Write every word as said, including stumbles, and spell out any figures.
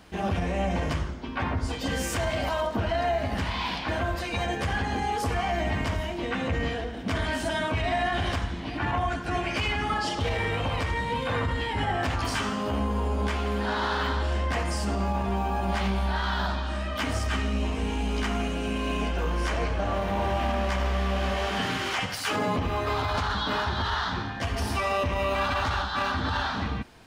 So just say I'll play. I don't take any time to stay. Yeah. Nice out here. You wanna throw me in what you can. Just so, that's so. Kiss me, don't say no. X O.